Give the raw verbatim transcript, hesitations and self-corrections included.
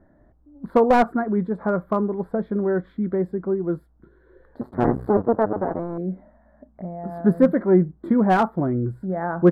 So last night we just had a fun little session where she basically was just trying to sleep with everybody. And specifically two halflings. Yeah. Which